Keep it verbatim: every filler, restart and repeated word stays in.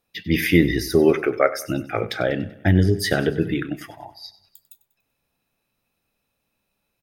wie vielen historisch gewachsenen Parteien eine soziale Bewegung voraus.